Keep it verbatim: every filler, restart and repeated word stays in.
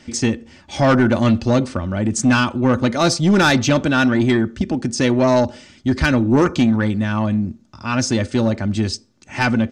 makes it harder to unplug from, right? It's not work. Like us, you and I jumping on right here, people could say, well, you're kind of working right now. And honestly, I feel like I'm just having a